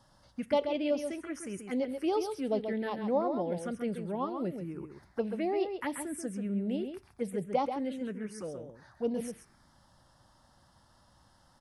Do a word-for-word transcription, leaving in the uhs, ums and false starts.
You've got idiosyncrasies, and it feels to you like you're not normal or something's wrong with you. The very essence of unique is the definition of your soul. When the